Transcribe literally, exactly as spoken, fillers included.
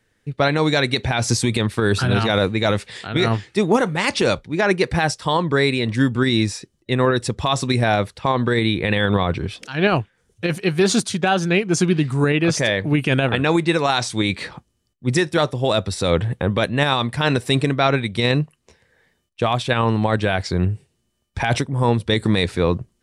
But I know we got to get past this weekend first. And there's gotta, they got to, dude, what a matchup. We got to get past Tom Brady and Drew Brees in order to possibly have Tom Brady and Aaron Rodgers. I know. If if this was two thousand eight, this would be the greatest okay. weekend ever. I know we did it last week. We did throughout the whole episode. and But now I'm kind of thinking about it again. Josh Allen, Lamar Jackson, Patrick Mahomes, Baker Mayfield.